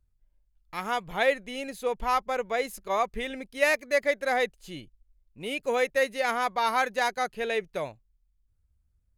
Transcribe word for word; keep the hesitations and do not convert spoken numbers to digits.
अहाँ भरि दिन सोफा पर बैसि कऽ फिल्म किएक देखैत रहैत छी? नीक होइतै जे अहाँ बाहर जा कऽ खेलबितहुँ!